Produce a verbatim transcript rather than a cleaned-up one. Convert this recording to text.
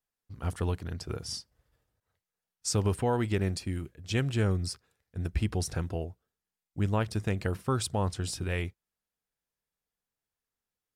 after looking into this. So before we get into Jim Jones and the People's Temple, we'd like to thank our first sponsors today.